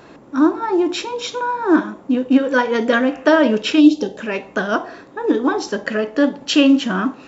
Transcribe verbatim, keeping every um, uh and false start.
ah you change lah you you like a director you change the character once once the character change ah